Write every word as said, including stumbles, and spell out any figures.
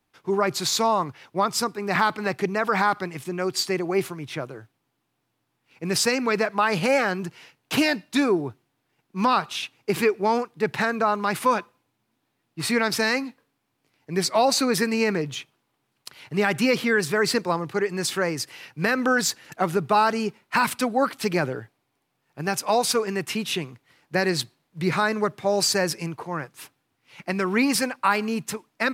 who writes a song wants something to happen that could never happen if the notes stayed away from each other. In the same way that my hand can't do much if it won't depend on my foot. You see what I'm saying? And this also is in the image. And the idea here is very simple. I'm going to put it in this phrase. Members of the body have to work together. And that's also in the teaching that is behind what Paul says in Corinth. And the reason I need to